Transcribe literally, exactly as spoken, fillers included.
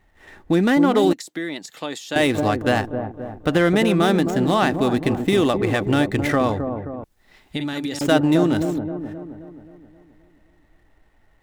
We may not all experience close shaves like that, but there are many moments in life where we can feel like we have no control. It may be a sudden illness,